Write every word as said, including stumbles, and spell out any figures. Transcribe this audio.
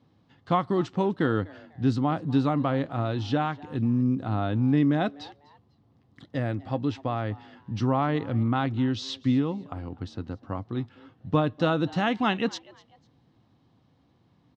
Cockroach Poker, desi designed by uh, Jacques uh, Nemeth and published by Dry Magyar Spiel. I hope I said that properly. But uh, the tagline, it's